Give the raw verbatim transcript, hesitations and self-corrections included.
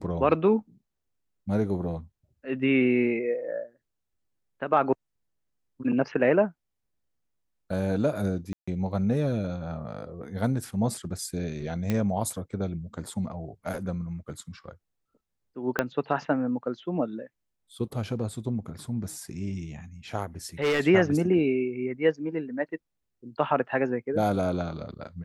براون. برضو. ماري جبران. دي تبع جو- من نفس العيلة. آه لا، دي مغنية، آه، غنت في مصر، بس يعني هي معاصرة كده لأم كلثوم أو أقدم من أم كلثوم شوية. وكان صوتها أحسن من أم كلثوم ولا إيه؟ صوتها شبه صوت أم كلثوم، بس إيه يعني، شعب سيك هي دي يا شعب زميلي، سيك. هي دي يا زميلي اللي ماتت، انتحرت حاجة زي كده. لا لا لا لا لا،